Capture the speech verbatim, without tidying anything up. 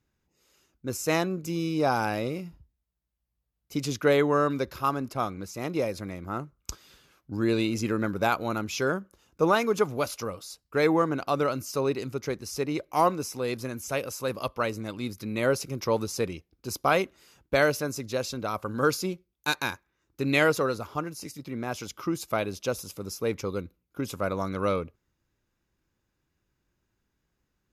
Missandei teaches Grey Worm the common tongue. Missandei is her name, huh? Really easy to remember that one, I'm sure. The language of Westeros. Grey Worm and other Unsullied infiltrate the city, arm the slaves, and incite a slave uprising that leaves Daenerys in control of the city. Despite Barristan's suggestion to offer mercy, uh-uh. Daenerys orders one hundred sixty-three masters crucified as justice for the slave children crucified along the road.